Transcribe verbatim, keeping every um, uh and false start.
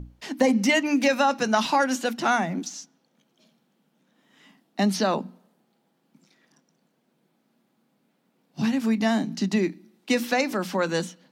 They didn't give up in the hardest of times. And so, what have we done to do? Give favor for this